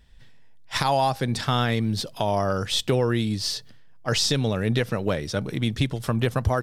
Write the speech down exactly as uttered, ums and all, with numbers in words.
how oftentimes our stories are similar in different ways. I mean, people from different parts